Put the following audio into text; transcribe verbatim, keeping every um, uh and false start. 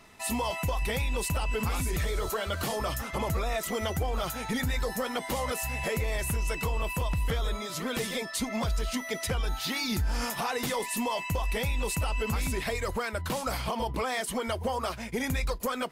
Motherfucker, ain't no stopping me. I see hate around the corner. I'ma blast when I wanna. Any nigga run up on us. Hey, asses are gonna fuck felonies. Really ain't too much that you can tell a G. Adios, motherfucker, ain't no stopping me. I see hate around the corner. I'ma blast when I wanna. Any nigga run up